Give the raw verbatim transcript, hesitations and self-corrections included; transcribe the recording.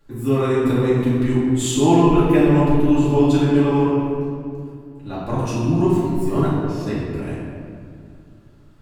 Mezz'ora di intervento in più solo perché non ho potuto svolgere il mio lavoro? L'approccio duro funziona sempre.